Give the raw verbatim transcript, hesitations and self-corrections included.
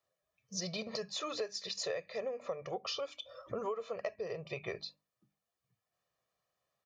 Sie diente zusätzlich zur Erkennung von Druckschrift und wurde von Apple entwickelt.